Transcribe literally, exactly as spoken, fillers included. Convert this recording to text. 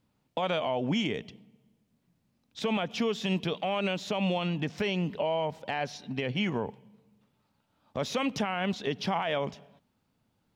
others are weird. Some are choosing to honor someone they think of as their hero. Or sometimes a child